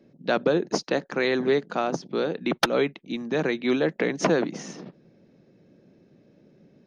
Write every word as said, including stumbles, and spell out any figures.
Double-stack railway cars were deployed in the regular train service.